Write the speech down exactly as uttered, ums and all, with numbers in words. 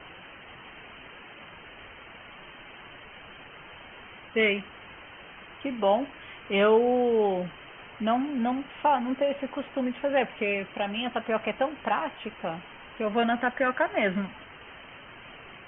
Sei. Que bom. Eu não não fa, não tenho esse costume de fazer, porque pra mim a tapioca é tão prática que eu vou na tapioca mesmo.